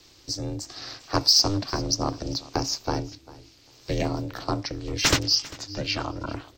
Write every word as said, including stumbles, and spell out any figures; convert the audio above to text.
reasons have sometimes not been specified beyond contributions to the genre.